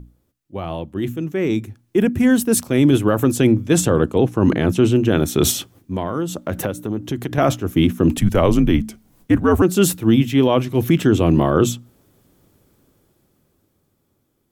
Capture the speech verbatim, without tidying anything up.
While brief and vague, it appears this claim is referencing this article from Answers in Genesis, Mars, A Testament to Catastrophe from two thousand eight. It references three geological features on Mars: